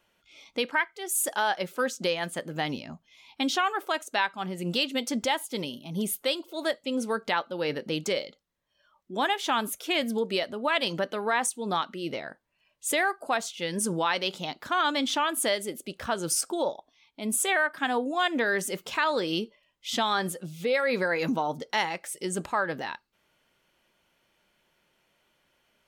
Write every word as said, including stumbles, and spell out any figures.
They practice uh, a first dance at the venue, and Sean reflects back on his engagement to Destiny, and he's thankful that things worked out the way that they did. One of Sean's kids will be at the wedding, but the rest will not be there. Sarah questions why they can't come, and Sean says it's because of school. And Sarah kind of wonders if Kelly, Sean's very, very involved ex, is a part of that.